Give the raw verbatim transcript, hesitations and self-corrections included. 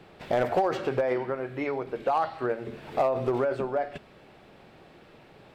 And of course today we're going to deal with the doctrine of the resurrection.